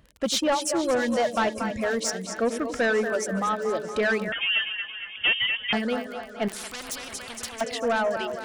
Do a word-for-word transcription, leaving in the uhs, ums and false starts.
But she also learned that by comparison, Gopher Prairie was a model of daring, planning, and intellectuality.